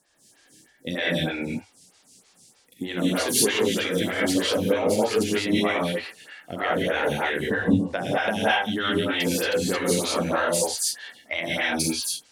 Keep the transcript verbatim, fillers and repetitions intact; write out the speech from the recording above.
And, you know, it's just like you have yourself, but also just being like, I've got to get out of here. That, that, that yearning to go somewhere else. And